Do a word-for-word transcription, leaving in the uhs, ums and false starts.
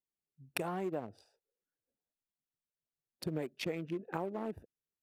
guide us to make change in our life